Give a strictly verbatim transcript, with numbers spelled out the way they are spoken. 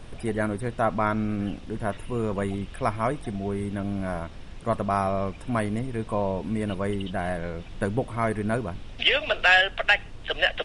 chia ra nội chơi ta ban đối thà vừa vậy khá hỏi chỉ mùi nâng rồi ta bà thay này rồi có miền ở vậy đại tới bốc hai rồi nới bạn. Dưới mình đại bắt sầm nhẹ